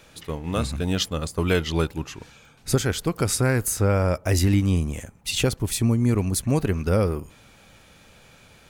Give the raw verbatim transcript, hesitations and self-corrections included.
у нас, uh-huh. конечно, оставляет желать лучшего. Слушай, что касается озеленения. Сейчас по всему миру мы смотрим, да,